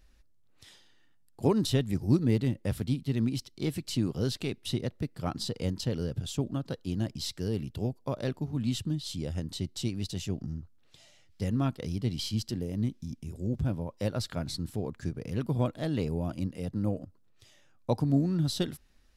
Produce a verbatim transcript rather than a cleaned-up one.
Grunden til, at vi går ud med det, er fordi det er det mest effektive redskab til at begrænse antallet af personer, der ender i skadelig druk og alkoholisme, siger han til tv-stationen. Danmark er et af de sidste lande i Europa, hvor aldersgrænsen for at købe alkohol er lavere end atten år. Og kommunen har selv